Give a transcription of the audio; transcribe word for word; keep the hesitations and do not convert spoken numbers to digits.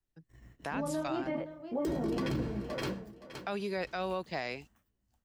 That's well, no, fun. We did it. Well, no, we didn't. Oh, you guys. Oh, okay.